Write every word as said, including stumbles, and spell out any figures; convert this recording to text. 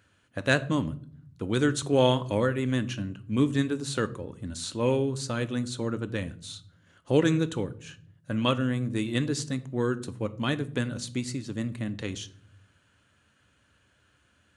At that moment, the withered squaw, already mentioned, moved into the circle in a slow, sidling sort of a dance, holding the torch and muttering the indistinct words of what might have been a species of incantation.